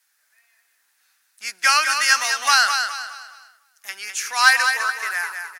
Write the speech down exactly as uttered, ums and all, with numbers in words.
You go to them alone and you try to work it out.